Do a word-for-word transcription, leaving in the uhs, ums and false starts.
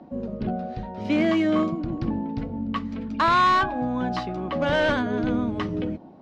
feel you. I want you around.